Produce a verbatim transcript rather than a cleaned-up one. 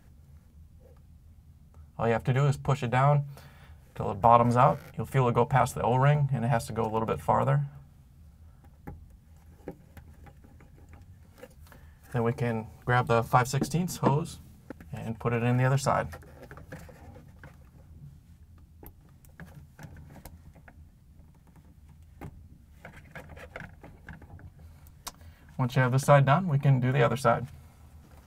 All you have to do is push it down till it bottoms out. You'll feel it go past the O-ring, and it has to go a little bit farther. Then we can grab the five sixteenths hose and put it in the other side. Once you have this side done, we can do the other side.